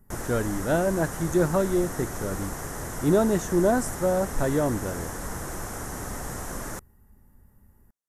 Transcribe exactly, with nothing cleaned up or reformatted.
تکراری و نتیجه های تکراری. اینا نشونه است و پیام داره.